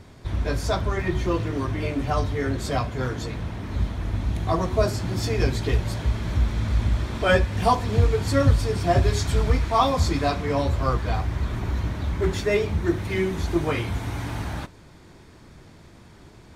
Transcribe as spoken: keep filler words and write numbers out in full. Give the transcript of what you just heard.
that separated children were being held here in South Jersey. I requested to see those kids. But Health and Human Services had this two-week policy that we all have heard about, which they refused to waive.